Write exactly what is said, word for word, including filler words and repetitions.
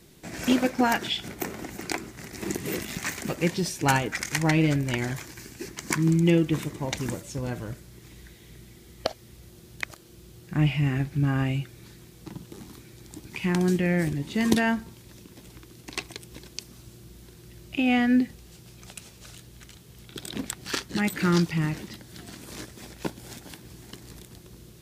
Beaver clutch. Look, it just slides right in there. No difficulty whatsoever. I have my calendar and agenda. And my compact